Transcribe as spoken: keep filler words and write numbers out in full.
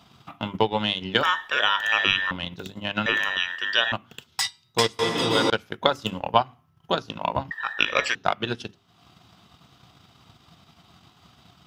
un poco meglio. Un momento, signore, non... no. Costo due, perfetto, quasi nuova, quasi nuova, accettabile, accettabile.